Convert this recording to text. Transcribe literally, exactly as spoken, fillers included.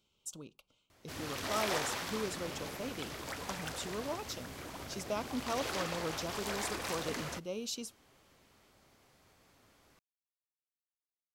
next week. If your reply is, "Who is Rachel Faby?" perhaps you were watching. She's back from California where Jeopardy was recorded, and today she's